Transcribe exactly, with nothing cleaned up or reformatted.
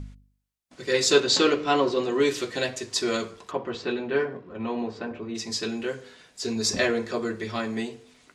Okay, so the solar panels on the roof are connected to a copper cylinder, a normal central heating cylinder. It's in this airing cupboard behind me.